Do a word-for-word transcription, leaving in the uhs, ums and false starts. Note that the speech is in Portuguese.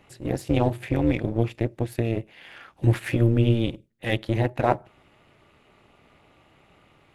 E assim, é um filme, eu gostei por ser um filme é, que retrata